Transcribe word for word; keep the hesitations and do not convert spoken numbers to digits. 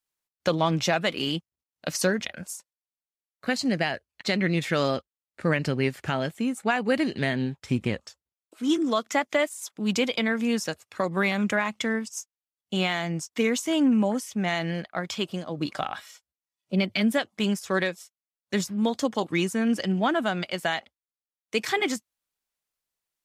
the longevity of surgeons. Question about gender neutral parental leave policies. Why wouldn't men take it? We looked at this. We did interviews with program directors, and they're saying most men are taking a week off. And it ends up being sort of, there's multiple reasons. And one of them is that they kind of just